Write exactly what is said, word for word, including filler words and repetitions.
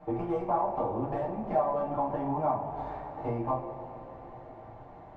cái giấy báo tử đến cho bên công ty Nguyễn Ngọc thì công